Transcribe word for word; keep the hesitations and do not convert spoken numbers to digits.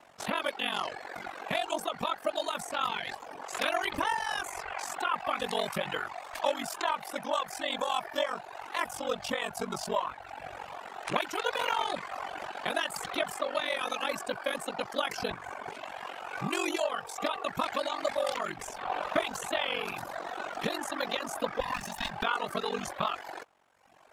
Have it now. Handles the puck from the left side. Centering pass. Stopped by the goaltender. Oh, he snaps the glove save off there. Excellent chance in the slot. Right to the middle. And that skips away on a nice defensive deflection. New York's got the puck along the boards. Big save. Pins him against the boards as they battle for the loose puck.